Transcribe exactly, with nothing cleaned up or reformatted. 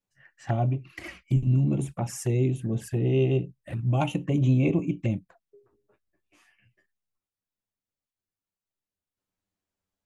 sabe? Inúmeros passeios, você é, basta ter dinheiro e tempo.